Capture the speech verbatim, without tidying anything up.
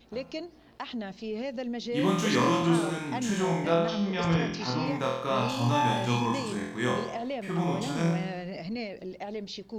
이번 주 열어두는 최종응답 특명을 단응답과 전화 면접으로 구성했고요. 표본 오차는